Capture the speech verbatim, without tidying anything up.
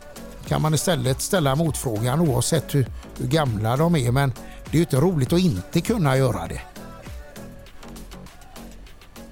kan man istället ställa motfrågan oavsett hur, hur gamla de är, men det är ju inte roligt att inte kunna göra det.